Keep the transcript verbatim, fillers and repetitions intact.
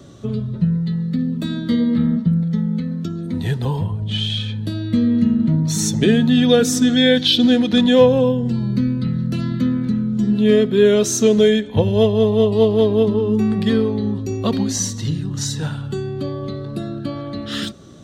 Не ночь сменилась вечным днем, небесный ангел опустился,